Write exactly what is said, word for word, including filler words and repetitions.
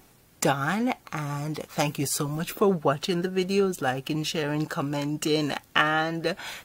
done. And thank you so much for watching the videos, liking, sharing, commenting, and